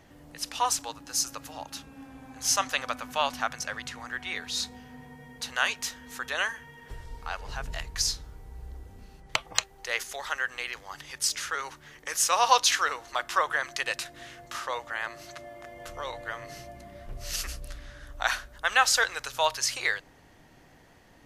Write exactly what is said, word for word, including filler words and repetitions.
It's possible that this is the vault, and something about the vault happens every two hundred years. Tonight, for dinner, I will have eggs. Day four hundred eighty-one. It's true. It's all true. My program did it. Program. Program. I, I'm now certain that the vault is here.